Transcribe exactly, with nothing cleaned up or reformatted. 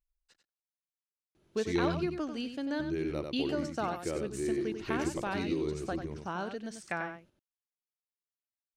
Without your belief in them, ego thoughts would simply pass by you just like a cloud in the sky.